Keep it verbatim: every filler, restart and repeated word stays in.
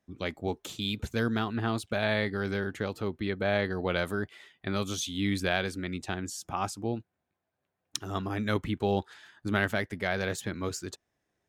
like will keep their Mountain House bag or their Trailtopia bag or whatever, and they'll just use that as many times as possible. Um, I know people, as a matter of fact, the guy that I spent most of the